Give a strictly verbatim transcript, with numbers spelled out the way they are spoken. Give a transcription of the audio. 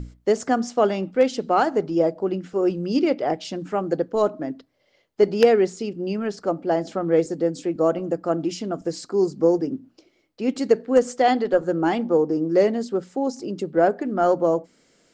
This comes following pressure by the D A calling for immediate action from the department. The D A received numerous complaints from residents regarding the condition of the school's building. Due to the poor standard of the main building, learners were forced into broken mobile